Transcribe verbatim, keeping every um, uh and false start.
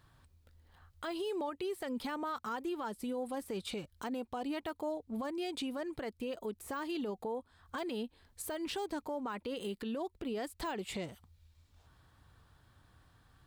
અહીં મોટી સંખ્યામાં આદિવાસીઓ વસે છે અને પર્યટકો, વન્યજીવન પ્રત્યે ઉત્સાહી લોકો અને સંશોધકો માટે એક લોકપ્રિય સ્થળ છે.